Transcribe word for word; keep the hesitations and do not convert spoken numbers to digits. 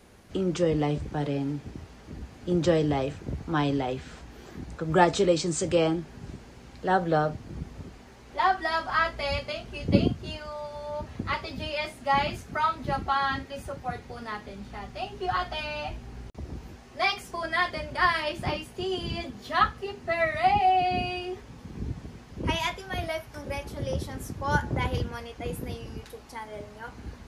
enjoy life pa rin. Enjoy life, my life. Congratulations again. Love, love. Love, love, ate. Thank you, thank you. Ate J S, guys, from Japan. Please support po natin siya. Thank you, ate. Next po natin, guys, I see Jackie Perey. Hi, Ate My Life. Congratulations po dahil monetize na yung YouTube channel nyo.